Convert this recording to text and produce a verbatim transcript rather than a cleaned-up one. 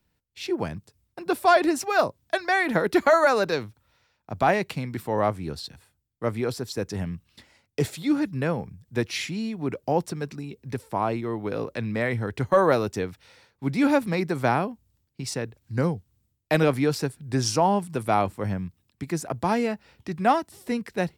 She went and defied his will and married her to her relative. Abaye came before Rav Yosef. Rav Yosef said to him, if you had known that she would ultimately defy your will and marry her to her relative, would you have made the vow? He said, no. And Rav Yosef dissolved the vow for him because Abaye did not think that